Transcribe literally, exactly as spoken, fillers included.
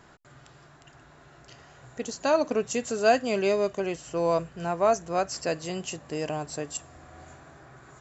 перестало крутиться заднее левое колесо на ваз двадцать один четырнадцать